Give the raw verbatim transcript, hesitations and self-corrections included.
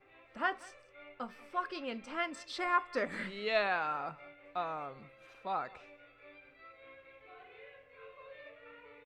That's a fucking intense chapter. Yeah. Um, fuck.